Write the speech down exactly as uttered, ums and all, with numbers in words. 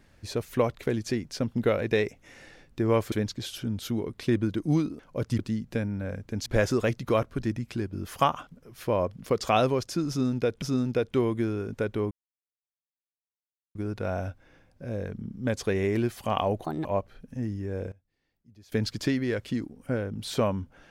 i så flot kvalitet, som den gør i dag. Det var for svenske censur klippet det ud, og de, fordi den, den passede rigtig godt på det, de klippede fra. For, for tredive års tid siden, der, siden, der dukkede der, dukkede der øh, materiale fra afgrunden op i, øh, i det svenske tv-arkiv, øh, som